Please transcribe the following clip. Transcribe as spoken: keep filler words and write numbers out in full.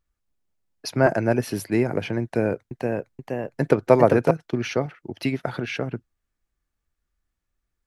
اسمها اناليسيز ليه؟ علشان انت انت انت انت بتطلع انت داتا طول الشهر، وبتيجي في اخر الشهر